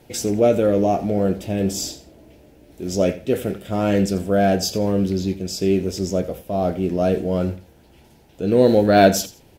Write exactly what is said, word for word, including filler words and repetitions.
makes the weather a lot more intense. There's like different kinds of rad storms, as you can see. This is like a foggy light one. The normal rad storm